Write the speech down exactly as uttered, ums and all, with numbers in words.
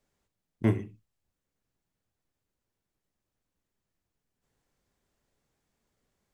हम्म।